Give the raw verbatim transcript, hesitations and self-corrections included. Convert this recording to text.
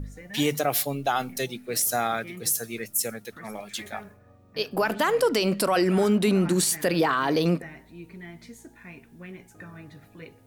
pietra fondante di questa, di questa direzione tecnologica. E guardando dentro al mondo industriale, in